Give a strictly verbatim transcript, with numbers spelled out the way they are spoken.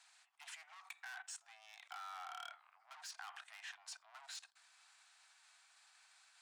if you look at the uh, most applications, most